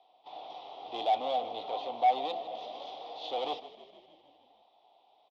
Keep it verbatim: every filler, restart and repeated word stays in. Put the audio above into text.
de la nueva administración Biden sobre